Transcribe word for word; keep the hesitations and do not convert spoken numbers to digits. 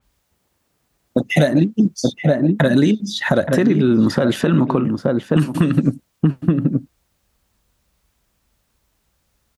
ما تحرقليش ما تحرقليش، حرقت لي المسلسل الفيلم كله. الفيلم كله